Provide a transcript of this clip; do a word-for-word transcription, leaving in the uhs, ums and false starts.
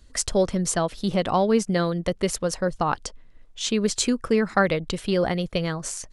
Max told himself he had always known that this was her thought. She was too clear-hearted to feel anything else.